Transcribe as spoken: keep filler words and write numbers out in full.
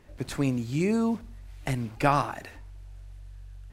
between you and God.